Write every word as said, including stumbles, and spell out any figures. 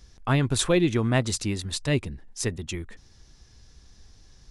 "I am persuaded your Majesty is mistaken," said the Duke.